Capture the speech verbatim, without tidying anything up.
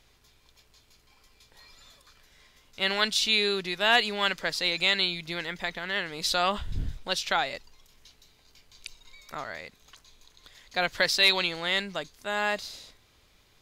And once you do that, you want to press A again, and you do an impact on enemy. So, let's try it. Alright. Gotta press A when you land, like that.